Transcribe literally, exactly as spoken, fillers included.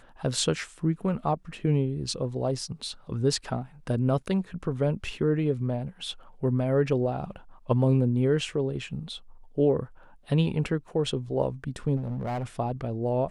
have such frequent opportunities of license of this kind that nothing could prevent purity of manners were marriage allowed among the nearest relations, or any intercourse of love between them ratified by law